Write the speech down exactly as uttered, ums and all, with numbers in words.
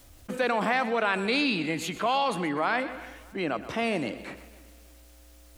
If they don't have what I need, and she calls me, right? Be in a panic.